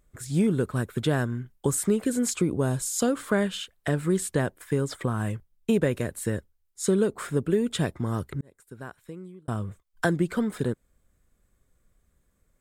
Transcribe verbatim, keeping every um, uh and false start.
You look like the gem. Or sneakers and streetwear so fresh, every step feels fly. eBay gets it. So look for the blue check mark next to that thing you love and be confident.